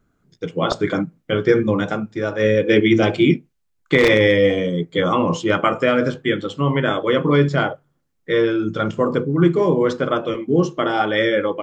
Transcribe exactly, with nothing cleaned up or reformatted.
Dices, "Buah, estoy can- perdiendo una cantidad de, de vida aquí que, que vamos". Y aparte a veces piensas, no, mira, voy a aprovechar el transporte público o este rato en bus para leer o